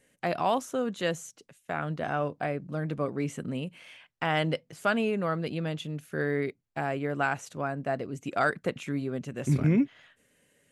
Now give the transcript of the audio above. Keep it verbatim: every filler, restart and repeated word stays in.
I also just found out, I learned about recently, and funny, Norm, that you mentioned for uh, your last one that it was the art that drew you into this one. Mm-hmm.